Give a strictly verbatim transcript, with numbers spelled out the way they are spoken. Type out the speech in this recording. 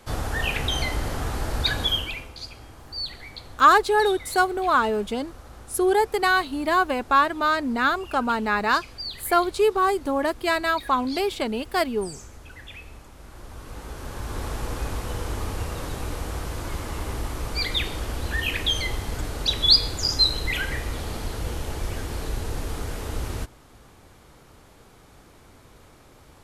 આ જળ ઉત્સવનું આયોજન સુરતના હીરા વેપારમાં નામ કમાનારા સવજીભાઈ ધોળકિયાના ફાઉન્ડેશને કર્યું.